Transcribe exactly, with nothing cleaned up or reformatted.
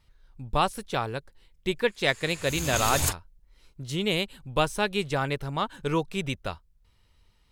बस्स चालक टिकट चैक्करें करी नराज हा जि'नें बस्सा गी जाने थमां रोकी दित्ता।